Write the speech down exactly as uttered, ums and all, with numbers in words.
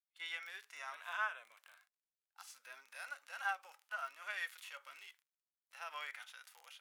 Ska jag ge mig ut igen? Men är den borta? Alltså den, den, den är borta. Nu har jag ju fått köpa en ny. Det här var ju kanske två år sedan.